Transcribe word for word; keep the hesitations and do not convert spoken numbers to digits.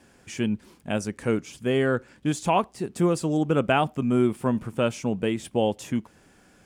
as a coach there. Just talk to, to us a little bit about the move from professional baseball to